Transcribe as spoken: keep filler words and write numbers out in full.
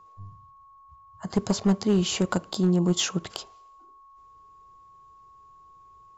А ты посмотри еще какие-нибудь шутки.